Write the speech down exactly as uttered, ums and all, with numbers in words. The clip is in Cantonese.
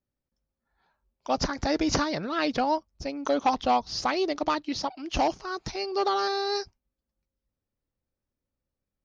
個賊仔俾差人拉咗，證據確鑿，使你個八月十五坐法庭都得啦。